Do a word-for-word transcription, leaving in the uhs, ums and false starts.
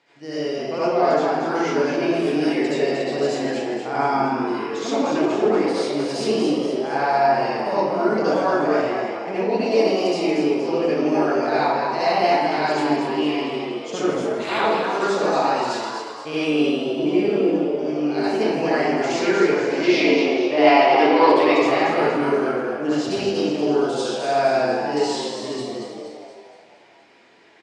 The Budweiser commercial may be familiar to, to listeners. Um, somewhat notorious in the scene, uh, called Brew the Hard Way. And we'll be getting into a little bit more about that advertisement and sort of how it crystallized a new, I think, more adversarial position that the world's biggest macro brewer was taking towards uh, this